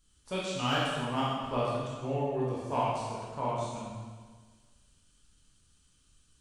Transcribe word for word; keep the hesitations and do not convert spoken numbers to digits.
Such nights were not pleasant, nor were the thoughts that caused them.